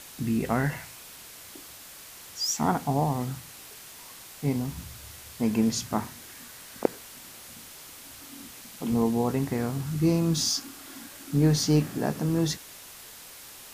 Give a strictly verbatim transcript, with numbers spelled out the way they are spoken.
B R. Sana all. Ayun, no? May games pa. Pag naboboring kayo, games, music, lahat ng music.